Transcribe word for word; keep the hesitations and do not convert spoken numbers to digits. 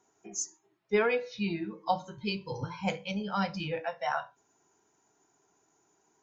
Very few of the people had any idea about